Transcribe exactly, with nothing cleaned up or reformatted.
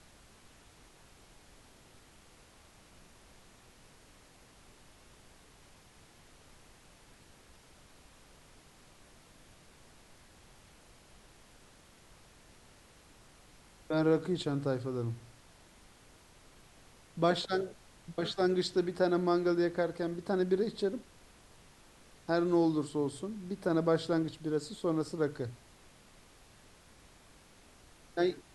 Ben rakı içen tayfadanım. Başlan Başlangıçta bir tane mangal yakarken bir tane bira içerim. Her ne olursa olsun. Bir tane başlangıç birası sonrası rakı. Yani